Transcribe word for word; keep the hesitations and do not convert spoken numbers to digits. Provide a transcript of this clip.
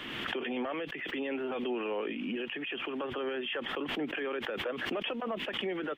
który nie mamy tych pieniędzy za dużo i rzeczywiście służba zdrowia jest dzisiaj absolutnym priorytetem, no trzeba nad takimi wydatkami